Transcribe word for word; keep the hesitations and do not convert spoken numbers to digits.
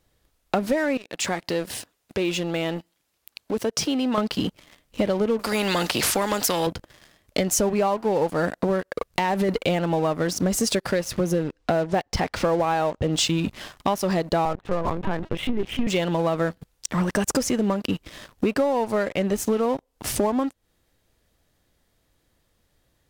A very attractive Bayesian man with a teeny monkey. He had a little green monkey, four months old. And so we all go over. We're avid animal lovers. My sister Chris was a, a vet tech for a while, and she also had dogs for a long time, so she's a huge animal lover. And we're like, let's go see the monkey. We go over, and this little four-month